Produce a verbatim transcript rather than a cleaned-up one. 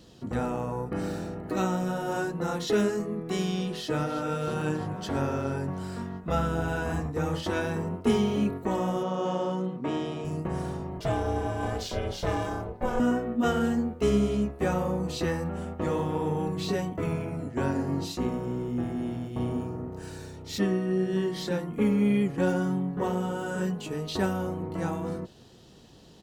要看那神的圣城，满了神的光明，这世上满满的表现，涌现于人心，使神与人完全相调。